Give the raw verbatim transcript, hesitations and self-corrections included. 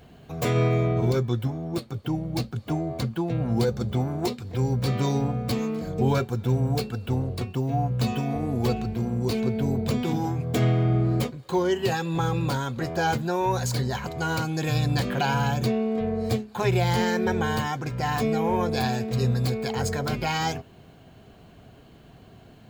Hvor er mamma blitt av nå? Jeg skulle hatt noen rønne klær. Hvor er mamma blitt av nå? Det er ti minutter jeg skal være der.